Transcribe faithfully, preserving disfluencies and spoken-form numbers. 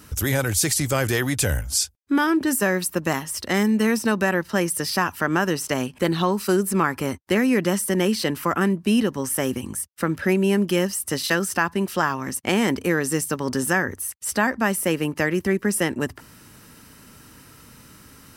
three sixty-five day returns. Mom deserves the best, and there's no better place to shop for Mother's Day than Whole Foods Market. They're your destination for unbeatable savings, from premium gifts to show-stopping flowers and irresistible desserts. Start by saving thirty-three percent with